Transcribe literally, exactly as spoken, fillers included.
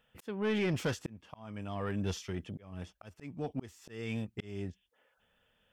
It's a really interesting time in our industry, to be honest. I think what we're seeing is